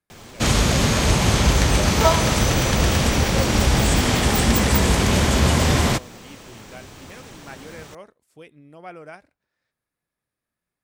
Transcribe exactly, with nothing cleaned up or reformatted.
Primero, mi mayor error fue no valorar